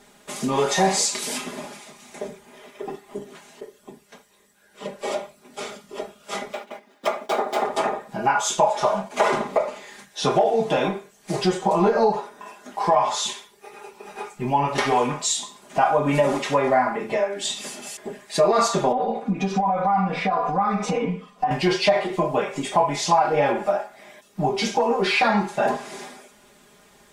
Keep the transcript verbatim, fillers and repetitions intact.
Another test. And that's spot on. So what we'll do, we'll just put a little cross in one of the joints, that way we know which way round it goes. So last of all, we just want to ram the shelf right in and just check it for width. It's probably slightly over. We'll just put a little chamfer